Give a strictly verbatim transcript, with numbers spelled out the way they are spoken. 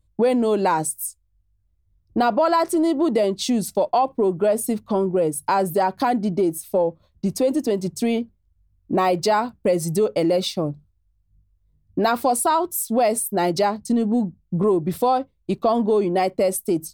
wey no last. Na Bola Tinubu dem choose for All Progressives Congress as their candidate for the twenty twenty-three Naija Presido election. Na for South-West Naija Tinubu grow before e come go United States